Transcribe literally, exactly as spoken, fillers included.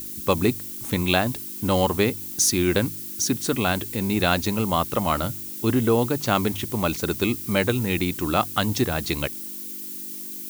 Republic, Finland, Norway, Sweden, Switzerland എന്നീ രാജ്യങ്ങൾ മാത്രമാണ് ഒരു ലോക ചാമ്പ്യൻഷിപ്പ് മത്സരത്തിൽ മെഡൽ നേടിയിട്ടുള്ള അഞ്ച് രാജ്യങ്ങൾ.